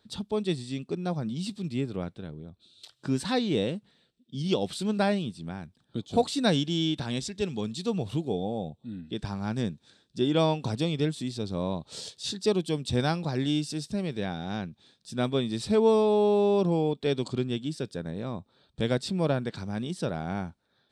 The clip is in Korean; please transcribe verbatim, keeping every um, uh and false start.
첫 번째 지진 끝나고 한 이십 분 뒤에 들어왔더라고요. 그 사이에 일이 없으면 다행이지만 그렇죠. 혹시나 일이 당했을 때는 뭔지도 모르고 음. 당하는 이제 이런 과정이 될 수 있어서 실제로 좀 재난 관리 시스템에 대한 지난번 이제 세월호 때도 그런 얘기 있었잖아요. 배가 침몰하는데 가만히 있어라.